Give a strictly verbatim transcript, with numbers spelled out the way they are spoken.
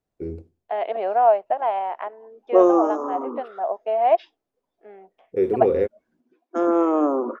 Ừ. À, em hiểu rồi, tức là anh chưa có một lần nào thuyết Ờ. trình mà ô kê hết. Ừm, Ừ, nhưng đúng mà rồi em. Ờ.